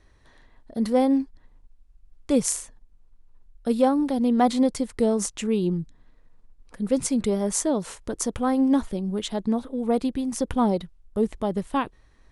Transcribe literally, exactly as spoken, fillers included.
And then this, a young and imaginative girl's dream, convincing to herself, but supplying nothing which had not already been supplied, both by the fact